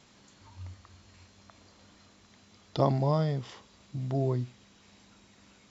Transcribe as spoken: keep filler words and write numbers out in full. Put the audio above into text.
тамаев бой